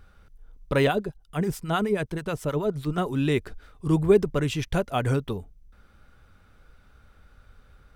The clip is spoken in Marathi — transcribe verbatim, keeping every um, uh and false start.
प्रयाग आणि स्नान यात्रेचा सर्वात जुना उल्लेख ऋग्वेद परिशिष्ठात आढळतो.